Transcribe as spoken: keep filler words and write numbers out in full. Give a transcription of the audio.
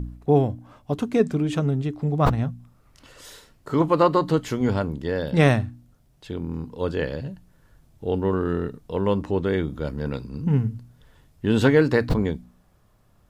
어떻게 들으셨는지 궁금하네요. 그것보다도 더 중요한 게 예. 지금 어제 오늘 언론 보도에 의하면은 음. 윤석열 대통령